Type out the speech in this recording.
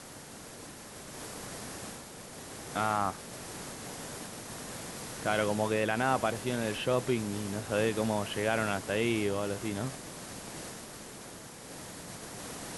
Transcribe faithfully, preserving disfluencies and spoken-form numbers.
Ah. Claro, como que de la nada aparecieron en el shopping y no sabés cómo llegaron hasta ahí o algo así, ¿no?